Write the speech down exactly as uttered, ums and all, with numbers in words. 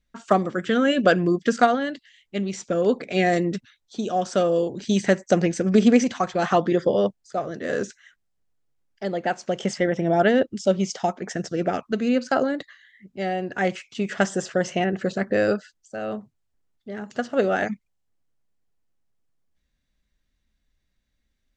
from originally, but moved to Scotland, and we spoke, and he also he said something so he basically talked about how beautiful Scotland is, and like that's like his favorite thing about it. So he's talked extensively about the beauty of Scotland, and I do trust this firsthand perspective. So yeah, that's probably why.